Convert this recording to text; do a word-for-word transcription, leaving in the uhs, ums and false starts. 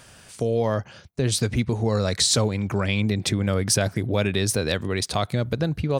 for, there's the people who are like so ingrained into know exactly what it is that everybody's talking about, but then people